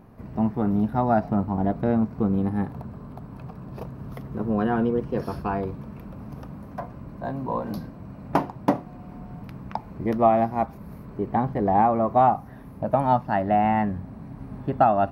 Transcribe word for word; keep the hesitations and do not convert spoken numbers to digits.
ตรงส่วนนี้เข้ากับส่วนของอะแดปเตอร์ส่วนนี้นะฮะแล้วผมก็จะเอานี่ไปเสียบกับไฟด้านบนเรียบร้อยแล้วครับติดตั้งเสร็จแล้วเราก็จะต้องเอาสายแลนที่ต่อกับ